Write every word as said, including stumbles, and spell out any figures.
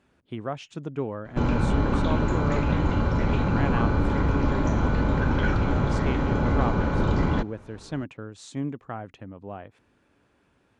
He rushed to the door, and no sooner saw the door open than he ran out through the down, escaping the robbers, who with their scimitars soon deprived him of life.